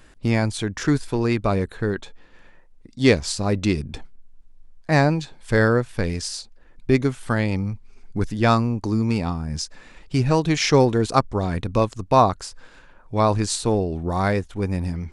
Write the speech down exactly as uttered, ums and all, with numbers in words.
he answered truthfully by a curt, "Yes, I did." And, fair of face, big of frame, with young, gloomy eyes, he held his shoulders upright above the box, while his soul writhed within him.